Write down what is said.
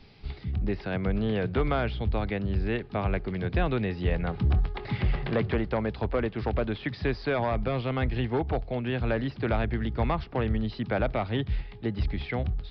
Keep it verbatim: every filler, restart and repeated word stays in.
Des cérémonies d'hommage sont organisées par la communauté indonésienne. L'actualité en métropole est toujours pas de successeur à Benjamin Griveaux pour conduire la liste La République En Marche pour les municipales à Paris. Les discussions